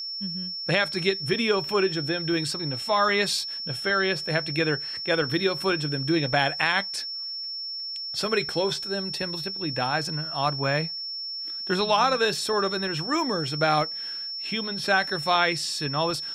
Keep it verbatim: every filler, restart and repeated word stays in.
Mm-hmm. They have to get video footage of them doing something nefarious, nefarious. They have to gather, gather video footage of them doing a bad act. Somebody close to them typically dies in an odd way. There's a lot of this sort of, and there's rumors about human sacrifice and all this.